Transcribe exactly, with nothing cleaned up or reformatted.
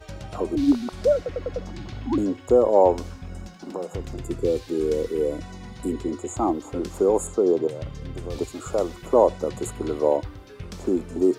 Inte av bara för att man tycker att det är inte intressant. För, för oss så är det, det var liksom självklart att det skulle vara tydligt